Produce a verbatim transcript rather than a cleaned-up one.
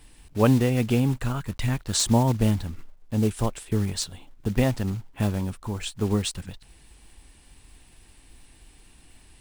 One day a gamecock attacked a small bantam, and they fought furiously, the bantam having, of course, the worst of it.